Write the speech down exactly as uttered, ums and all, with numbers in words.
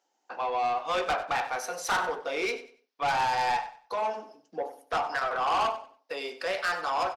màu hơi bạc bạc và xanh xanh một tí, và có một tập nào đó thì cái anh đó